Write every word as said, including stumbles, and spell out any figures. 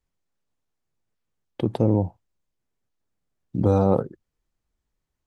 totalement. Bah,